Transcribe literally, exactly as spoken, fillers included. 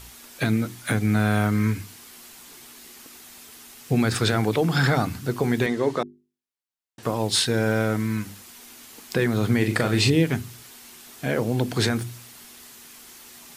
En, en um, hoe met verzuim wordt omgegaan. Dan kom je denk ik ook aan als um, thema's als medicaliseren. Hè, honderd procent